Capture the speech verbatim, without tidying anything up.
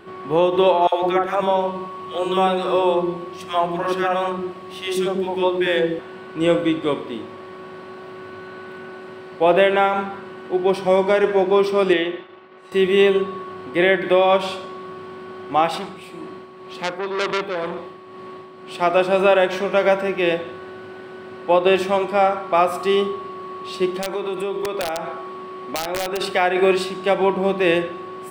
ভৌত অবকাঠামো উন্নয়ন ও সম্প্রসারণ শীর্ষক প্রকল্পে নিয়োগ বিজ্ঞপ্তি। পদের নাম উপসহকারী প্রকৌশলী, সিভিল, গ্রেড দশ, মাসিক সাকুল্য বেতন সাতাশ হাজার একশো টাকা থেকে। পদের সংখ্যা পাঁচটি। শিক্ষাগত যোগ্যতা বাংলাদেশ কারিগরি শিক্ষা বোর্ড হতে